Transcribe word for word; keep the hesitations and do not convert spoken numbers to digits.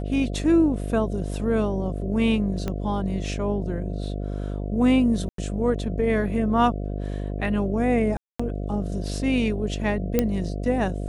He too felt the thrill of wings upon his shoulders, wings which were to bear him up and away out of the sea which had been his death.